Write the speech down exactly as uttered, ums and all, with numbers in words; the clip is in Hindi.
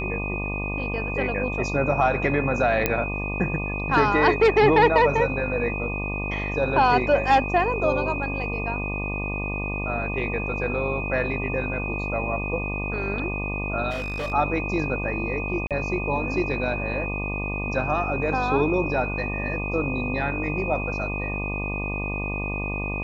ठीक है तो चलो पूछो। इसमें तो हार के भी मजा आएगा क्योंकि घूमना पसंद है मेरे को। चलो हाँ ठीक तो है अच्छा है ना, दोनों का तो मन लगेगा। हाँ ठीक है तो चलो पहली रिडल मैं पूछता हूँ आपको। हम्म अ, तो आप एक चीज बताइए कि ऐसी कौन सी हम्म जगह है जहाँ अगर सौ हाँ लोग जाते हैं तो निन्यानवे ही वापस आते हैं।